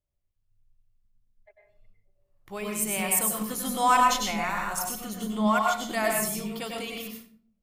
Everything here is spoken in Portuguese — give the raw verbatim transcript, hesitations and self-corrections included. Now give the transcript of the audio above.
Pois é, são frutas do norte, né? As frutas do norte do Brasil que eu tenho que